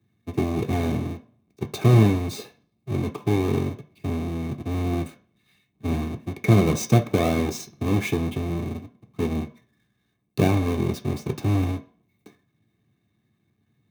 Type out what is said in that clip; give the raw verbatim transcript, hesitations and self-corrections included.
the, uh, the tones on the chord can move uh, in kind of a stepwise motion, generally playing downwardly most of the time.